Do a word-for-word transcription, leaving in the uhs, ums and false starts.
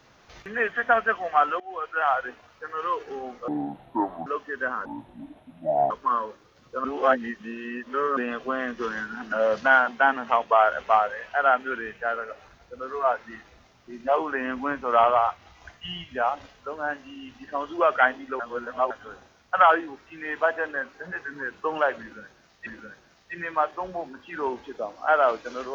ဒီနေ့စစ်တောက်ချက်ကောင်မှာလုပ်ဖို့အတွက်ဟာကျွန်တော်တို့ဟိုလုပ်ခဲ့တဲ့ဟာအမှန်ကျွန်တော်တို့အညီဒီလို့ရင်ခွင့်ဆိုရင်တန်တန်ထောင်ပါပါတယ်အဲ့ဒါမျိုးတွေကြားတော့ကျွန်တော်တို့ကဒီဒီနောက်လင်ခွင့်ဆိုတာကအကြီးကြီးလုပ်ငန်းကြီးဒီဆောင်စုကဂိုင်းပြီးလုပ်လို့လည်းမဟုတ်ဘူးအဲ့ဒါကြီးကိုပြည်နေဘတ်ဂျက်နဲ့တစ်နှစ်တစ်နှစ်သုံးလိုက်ပြီးဆိုရင်ဒီနေမှာသုံးဖို့မရှိတော့ဘူးဖြစ်သွားမှာအဲ့ဒါကိုကျွန်တော်တို့